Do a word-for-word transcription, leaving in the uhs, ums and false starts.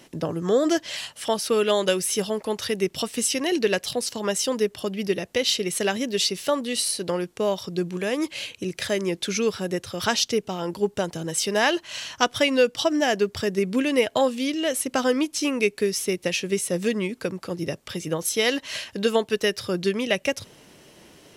Dans le monde, François Hollande a aussi rencontré des professionnels de la transformation des produits de la pêche et les salariés de chez Findus dans le port de Boulogne. Ils craignent toujours d'être rachetés par un groupe international. Après une promenade auprès des Boulonnais en ville, c'est par un meeting que s'est achevée sa venue comme candidat présidentiel, devant peut-être deux mille à quatre mille